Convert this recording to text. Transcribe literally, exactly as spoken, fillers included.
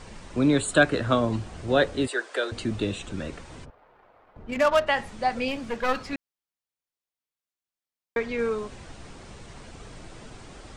When you're stuck at home, what is your go-to dish to make? You know what that that means? The go-to you